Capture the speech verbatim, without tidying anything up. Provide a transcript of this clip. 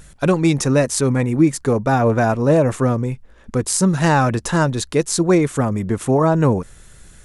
I don't mean to let so many weeks go by without a letter from me, but somehow the time just gets away from me before I know it.